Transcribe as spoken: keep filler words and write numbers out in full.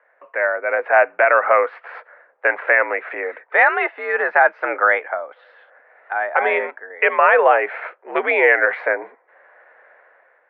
there that has had better hosts than Family Feud. Family Feud has had some great hosts. I, I, I mean, agree. In my life, Louis Anderson,